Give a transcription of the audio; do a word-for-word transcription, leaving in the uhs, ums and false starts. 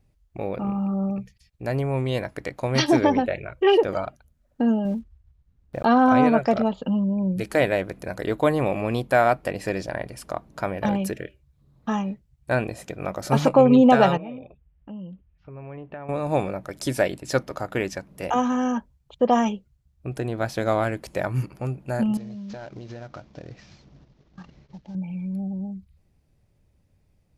もうあ何も見えなくて米粒みあ。たいな人が、うん。でああいうあ、なんか、わかります。うんうん。でかいライブってなんか横にもモニターあったりするじゃないですか。カメラはい。映る。はい。なんですけど、なんかそあそこを見のモニながらね。ターも、うん。そのモニターの方もなんか機材でちょっと隠れちゃって、ああ、辛い。本当に場所が悪くて、あん、ほんな、うめっちん。ゃ見づらかったです。なるほどね。